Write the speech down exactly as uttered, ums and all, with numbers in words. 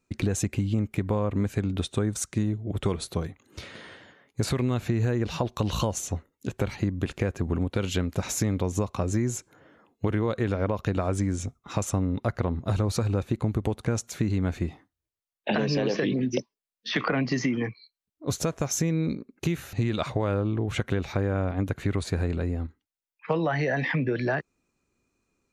كلاسيكيين كبار مثل دوستويفسكي وتولستوي. يسرنا في هاي الحلقة الخاصة الترحيب بالكاتب والمترجم تحسين رزاق عزيز والروائي العراقي العزيز حسن أكرم. أهلا وسهلا فيكم ببودكاست فيه ما فيه. أهلا وسهلا فيك. شكرا جزيلا. أستاذ تحسين، كيف هي الأحوال وشكل الحياة عندك في روسيا هاي الأيام؟ والله الحمد لله